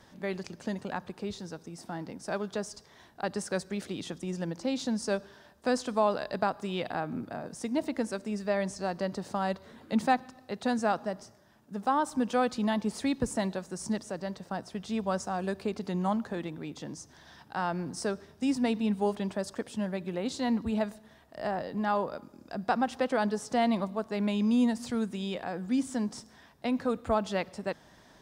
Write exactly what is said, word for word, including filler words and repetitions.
very little clinical applications of these findings. So I will just uh, discuss briefly each of these limitations. So first of all, about the um, uh, significance of these variants that are identified. In fact, it turns out that the vast majority, ninety-three percent of the S N Ps identified through G W A S are located in non-coding regions. Um, so these may be involved in transcriptional regulation, and we have uh, now a much better understanding of what they may mean through the uh, recent ENCODE project that